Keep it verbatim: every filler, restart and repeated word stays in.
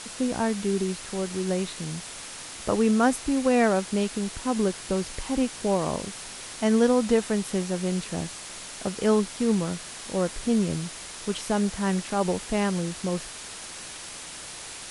our duties toward relations, but we must beware of making public those petty quarrels and little differences of interest, of ill humor or opinion, which sometimes trouble families most